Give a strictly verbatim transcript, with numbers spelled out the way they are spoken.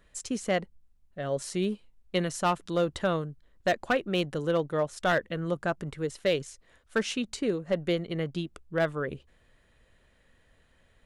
he said. "Elsie?" in a soft, low tone that quite made the little girl start and look up into his face, for she, too, had been in a deep reverie.